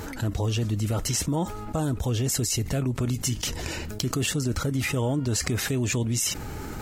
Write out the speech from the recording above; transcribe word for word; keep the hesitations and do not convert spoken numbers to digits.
Un projet de divertissement, pas un projet sociétal ou politique. Quelque chose de très différent de ce que fait aujourd'hui